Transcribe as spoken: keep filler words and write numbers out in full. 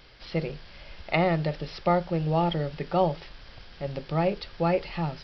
city, and of the sparkling water of the Gulf, and the bright white house